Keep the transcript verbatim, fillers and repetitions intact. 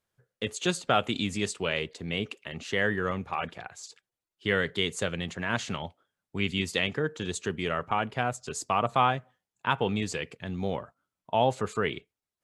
It's just about the easiest way to make and share your own podcast. Here at Gate seven International, we've used Anchor to distribute our podcast to Spotify, Apple Music, and more, all for free.